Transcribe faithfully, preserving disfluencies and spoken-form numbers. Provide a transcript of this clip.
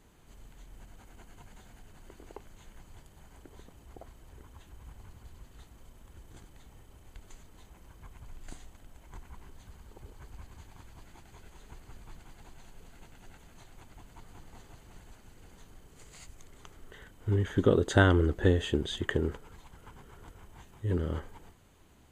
And if you've got the time and the patience, you can, you know,